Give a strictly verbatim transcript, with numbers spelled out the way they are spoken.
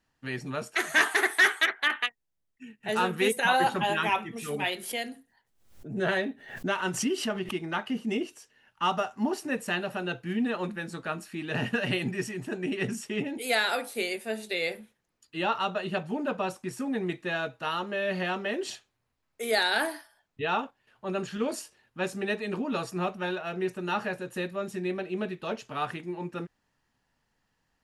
gewesen, was? Also am bist du auch ein Rampenschweinchen? Nein, na an sich habe ich gegen nackig nichts, aber muss nicht sein auf einer Bühne und wenn so ganz viele Handys in der Nähe sind. Ja, okay, verstehe. Ja, aber ich habe wunderbar gesungen mit der Dame, Herr Mensch. Ja. Ja, und am Schluss, weil es mich nicht in Ruhe lassen hat, weil äh, mir ist danach erst erzählt worden, sie nehmen immer die Deutschsprachigen und dann